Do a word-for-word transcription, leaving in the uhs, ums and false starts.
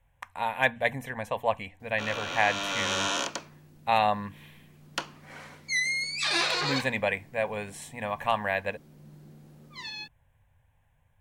I, I consider myself lucky that I never had to um, lose anybody that was, you know, a comrade that